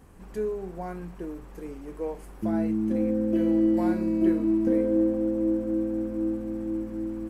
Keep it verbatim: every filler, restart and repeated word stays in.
two, one, two, three. You go five, three, two, one, two, three.